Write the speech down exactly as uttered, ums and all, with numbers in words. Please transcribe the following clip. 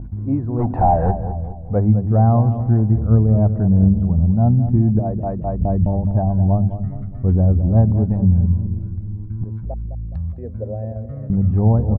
easily tired, but he drowsed through the early afternoons when none too died, died, died, died, all town lunch was as lead within him. The land and the joy of